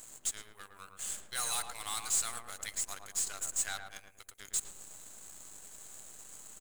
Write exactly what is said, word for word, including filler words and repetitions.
too, where we're, we got a lot going on this summer, but I think it's a lot of good stuff that's happening.